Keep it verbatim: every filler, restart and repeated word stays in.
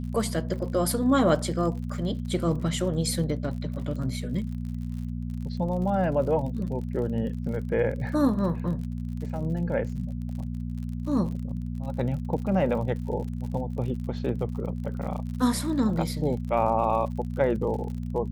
引っ越したってことは、その前は違う国、違う場所に住んでたってことなんですよね。その前までは本当東京に住んでて、うんうんうん、さんねんくらい住んだのかな。うん。なんかに国内でも結構もともと引っ越し族だったから、あ、そうなんですね。福岡、北海道通っ